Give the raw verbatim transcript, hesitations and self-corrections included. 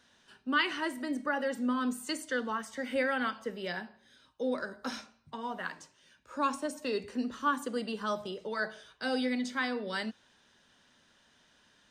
My husband's brother's mom's sister lost her hair on Optavia, or ugh, all that. Processed food couldn't possibly be healthy, or, oh, you're gonna try a one.